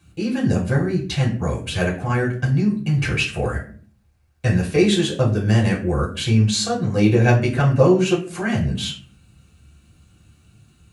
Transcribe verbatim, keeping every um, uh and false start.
Even the very tent ropes had acquired a new interest for him, and the faces of the men at work seemed suddenly to have become those of friends.